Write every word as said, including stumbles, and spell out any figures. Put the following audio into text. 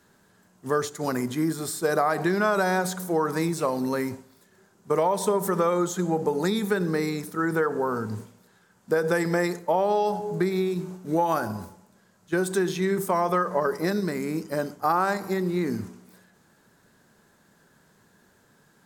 Verse twenty, Jesus said, I do not ask for these only, but also for those who will believe in me through their word, that they may all be one, just as you, Father, are in me and I in you,